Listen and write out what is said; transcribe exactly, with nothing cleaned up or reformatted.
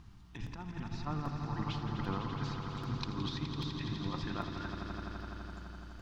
Está amenazada por los depredadores introducidos en Nueva Zelanda.